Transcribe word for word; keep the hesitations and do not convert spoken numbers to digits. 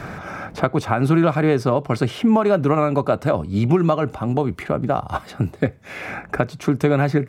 자꾸 잔소리를 하려 해서 벌써 흰머리가 늘어나는 것 같아요. 이불 막을 방법이 필요합니다 하셨는데 같이 출퇴근하실